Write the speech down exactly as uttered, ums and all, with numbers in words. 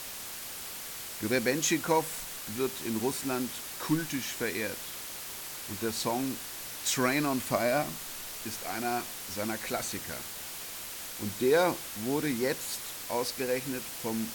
Grebenschikow wird in Russland kultisch verehrt und der Song Train on Fire ist einer seiner Klassiker. Und der wurde jetzt ausgerechnet vom